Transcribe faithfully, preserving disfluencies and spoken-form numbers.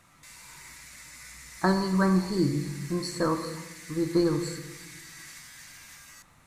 Only when he himself reveals